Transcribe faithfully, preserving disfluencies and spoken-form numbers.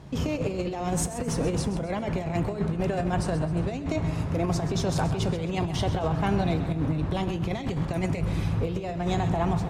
Dije, el Avanzar es, es un programa que arrancó el primero de marzo del dos mil veinte. Tenemos aquellos, aquellos que veníamos ya trabajando en el, en el plan quinquenal, que justamente el día de mañana estaremos